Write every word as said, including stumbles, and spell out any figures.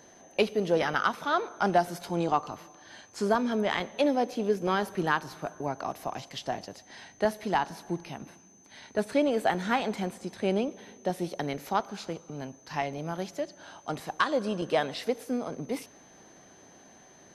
Ich bin Juliana Afram und das ist Toni Rockhoff. Zusammen haben wir ein innovatives neues Pilates-Workout für euch gestaltet, das Pilates Bootcamp. Das Training ist ein High-Intensity-Training, das sich an den fortgeschrittenen Teilnehmer richtet und für alle die, die gerne schwitzen und ein bisschen